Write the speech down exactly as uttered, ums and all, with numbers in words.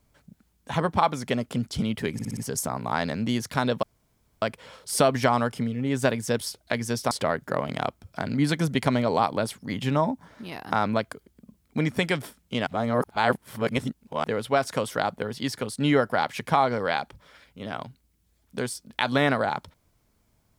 hyperpop is going to continue to exist online, and these kind of like subgenre communities that exist exist start growing up, and music is becoming a lot less regional. Yeah. Um, like when you think of, you know, there was West Coast rap, there was East Coast, New York rap, Chicago rap, you know, there's Atlanta rap.